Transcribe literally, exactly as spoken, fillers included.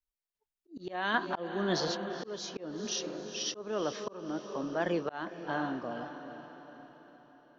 Hi ha algunes especulacions sobre la forma com va arribar a Angola.